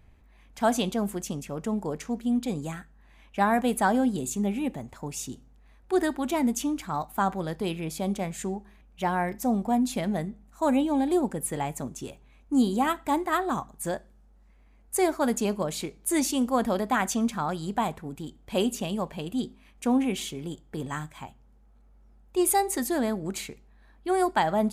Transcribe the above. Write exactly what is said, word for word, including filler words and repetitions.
朝鲜政府请求中国出兵镇压，然而被早有野心的日本偷袭，不得不战的清朝发布了对日宣战书。然而纵观全文，后人用了六个字来总结：你丫敢打老子！最后的结果是，自信过头的大清朝一败涂地，赔钱又赔地，中日实力被拉开。第三次最为无耻，拥有百万